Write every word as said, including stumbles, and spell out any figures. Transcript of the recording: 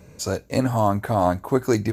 in Hong Kong quickly